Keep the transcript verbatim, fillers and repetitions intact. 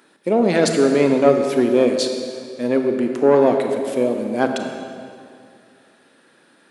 It only has to remain another three days, and it would be poor luck if it failed in that time.